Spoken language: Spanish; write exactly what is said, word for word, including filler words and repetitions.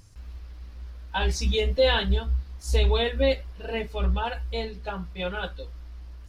Al siguiente año se vuelve reformar el campeonato.